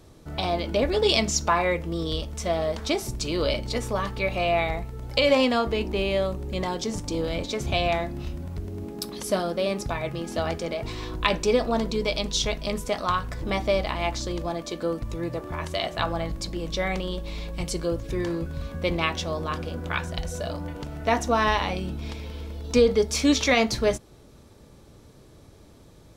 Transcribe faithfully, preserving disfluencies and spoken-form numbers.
And they really inspired me to just do it. Just lock your hair. It ain't no big deal, you know, just do it. It's just hair. So they inspired me, so I did it. I didn't want to do the instant lock method. I actually wanted to go through the process. I wanted it to be a journey and to go through the natural locking process. So that's why I did the two strand twist.